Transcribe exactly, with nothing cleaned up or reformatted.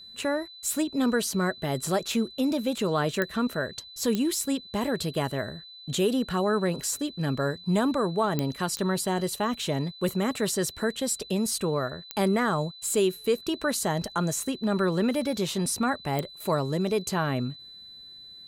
Sleep Number Smart Beds let you individualize your comfort so you sleep better together. J D Power ranks Sleep Number number one in customer satisfaction with mattresses purchased in-store. And now, save fifty percent on the Sleep Number Limited Edition Smart Bed for a limited time.